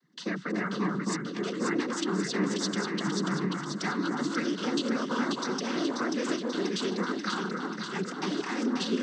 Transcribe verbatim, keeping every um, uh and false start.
Care for their cameras and security service jobs. Download free and mobile today or visit YouTube dot com. That's A N Q.